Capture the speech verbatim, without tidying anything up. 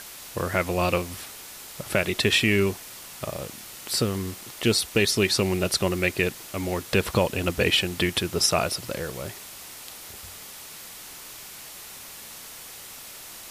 or have a lot of fatty tissue. Uh, some just basically someone that's going to make it a more difficult intubation due to the size of the airway.